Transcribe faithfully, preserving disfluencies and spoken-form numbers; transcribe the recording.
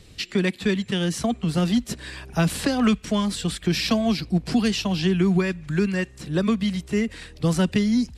que l'actualité récente nous invite à faire le point sur ce que change ou pourrait changer le web, le net, la mobilité dans un pays